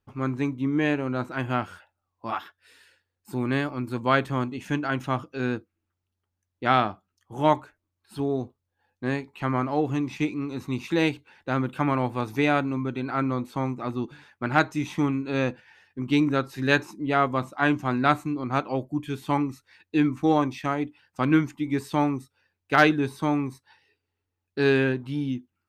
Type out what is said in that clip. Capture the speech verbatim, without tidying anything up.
Man singt die mit und das ist einfach, boah, so, ne, und so weiter. Und ich finde einfach, äh, ja, Rock, so, ne, kann man auch hinschicken, ist nicht schlecht. Damit kann man auch was werden und mit den anderen Songs. Also, man hat sich schon, äh, im Gegensatz zu letztem Jahr was einfallen lassen und hat auch gute Songs im Vorentscheid, vernünftige Songs, geile Songs, äh, die